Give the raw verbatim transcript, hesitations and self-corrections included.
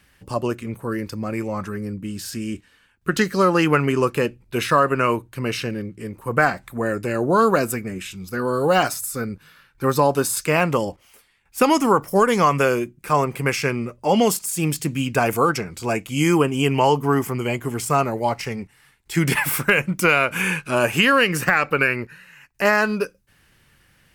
public inquiry into money laundering in B C, particularly when we look at the Charbonneau Commission in, in Quebec, where there were resignations, there were arrests, and there was all this scandal. Some of the reporting on the Cullen Commission almost seems to be divergent. Like you and Ian Mulgrew from the Vancouver Sun are watching two different uh, uh, hearings happening. And